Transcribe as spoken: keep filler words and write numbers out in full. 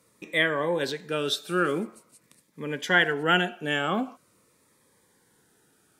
arrow as it goes through. I'm going to try to run it now.